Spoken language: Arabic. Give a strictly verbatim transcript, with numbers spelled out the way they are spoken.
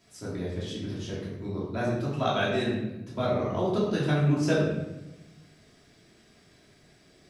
تسوي آخر شيء مثل شركة جوجل، لازم تطلع بعدين تبرر أو تعطي خلينا نقول سبب